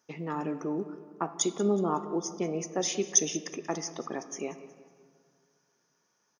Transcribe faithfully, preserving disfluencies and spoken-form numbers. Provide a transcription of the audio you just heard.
národů a přitom má v úctě nejstarší přežitky aristokracie.